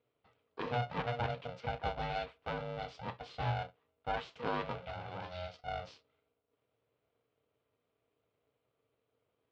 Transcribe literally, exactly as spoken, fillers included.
We hope everybody can take away from this episode first time